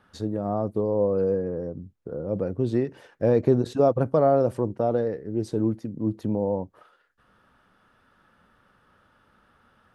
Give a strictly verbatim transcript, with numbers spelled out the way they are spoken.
segnato, e, eh, vabbè, così, eh, che si doveva preparare ad affrontare invece l'ulti- l'ultimo